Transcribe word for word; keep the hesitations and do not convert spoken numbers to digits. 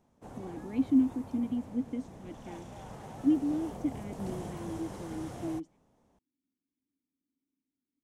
collaboration opportunities with this podcast, we'd love to add more value to our listeners.